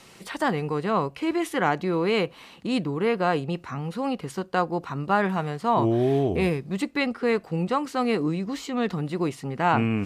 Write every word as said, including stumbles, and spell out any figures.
찾아낸 거죠. 케이비에스 라디오에 이 노래가 이미 방송이 됐었다고 반발을 하면서 예, 뮤직뱅크의 공정성에 의구심을 던지고 있습니다. 음.